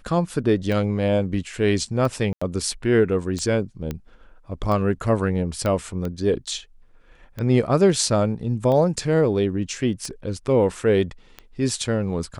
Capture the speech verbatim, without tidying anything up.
confident young man betrays nothing of the spirit of resentment upon recovering himself from the ditch, and the other son involuntarily retreats as though afraid his turn was coming.